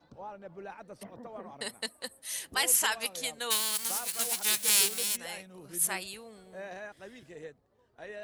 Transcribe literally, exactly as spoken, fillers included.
Mas sabe que no, no, no videogame, né, saiu um...